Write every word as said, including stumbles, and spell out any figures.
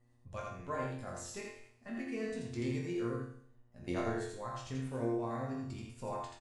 Button Bright got a stick and began to dig in the earth, and the others watched him for a while in deep thought.